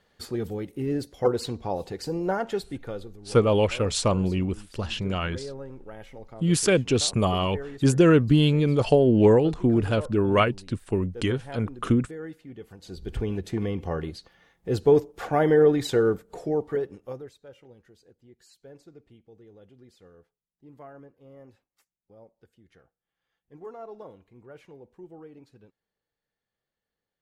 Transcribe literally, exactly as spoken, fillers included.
avoid is partisan politics, and not just because of the said Aloshar suddenly with flashing eyes. You said just now, is there a being in the whole world who would have the right to forgive and could... Very few differences between the two main parties, as both primarily serve corporate and other special interests at the expense of the people they allegedly serve, the environment, and, well, the future. And we're not alone. Congressional approval ratings hit an...